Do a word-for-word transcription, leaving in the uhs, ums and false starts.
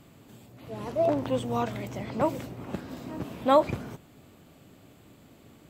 Grab it. Oh, there's water right there. Nope. Nope.